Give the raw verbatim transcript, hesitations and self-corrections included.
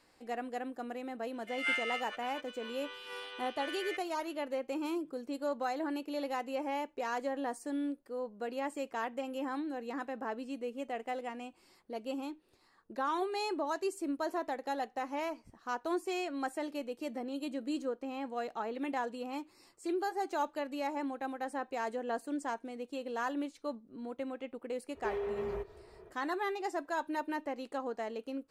गरम गरम कमरे में भाई मज़ा ही कुछ अलग आता है। तो चलिए तड़के की तैयारी कर देते हैं। कुल्थी को बॉईल होने के लिए लगा दिया है। प्याज और लहसुन को बढ़िया से काट देंगे हम। और यहाँ पे भाभी जी देखिए तड़का लगाने लगे हैं। गांव में बहुत ही सिंपल सा तड़का लगता है। हाथों से मसल के देखिए धनिया के जो बीज होते हैं वो ऑयल में डाल दिए हैं। सिंपल सा चॉप कर दिया है, मोटा मोटा सा प्याज और लहसुन, साथ में देखिए एक लाल मिर्च को मोटे मोटे टुकड़े उसके काट दिए हैं। खाना बनाने का सबका अपना अपना तरीका होता है, लेकिन